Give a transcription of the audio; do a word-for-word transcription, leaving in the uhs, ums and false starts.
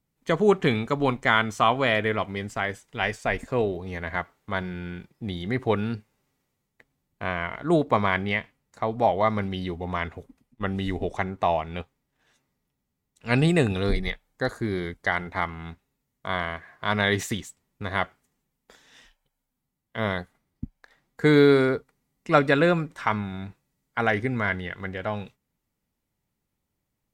จะพูดถึงกระบวนการ Software Development Life Cycle อย่างเงี้ยนะครับมันหนีไม่พ้นอ่ารูปประมาณเนี้ยเขาบอกว่ามันมีอยู่ประมาณหกมันมีอยู่หกขั้นตอนเนอะอันที่หนึ่งเลยเนี่ยก็คือการทำอ่า analysis นะครับอ่าคือเราจะเริ่มทำอะไรขึ้นมาเนี่ยมันจะต้อง